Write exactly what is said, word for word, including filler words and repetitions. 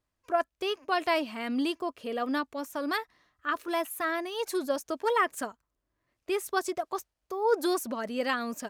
प्रत्येकपल्ट ह्याम्लीको खेलौना पसलमा आफूलाई सानै छु जस्तो पो लाग्छ। त्यसपछि त कस्तो जोस भरिएर आउँछ।